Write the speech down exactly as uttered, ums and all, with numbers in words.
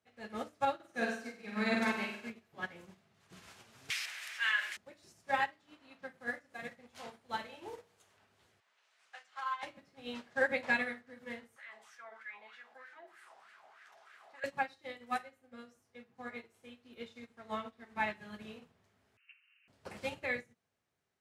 The most votes goes to the Arroyo Grande Creek flooding. Um, which strategy do you prefer to better control flooding? A tie between curb and gutter improvements and storm drainage improvements. To the question, what is the most important safety issue for long-term viability? I think there's